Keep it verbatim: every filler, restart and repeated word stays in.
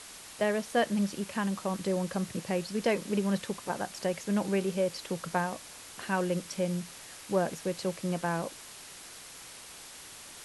there are certain things that you can and can't do on company pages. We don't really want to talk about that today because we're not really here to talk about how LinkedIn works. We're talking about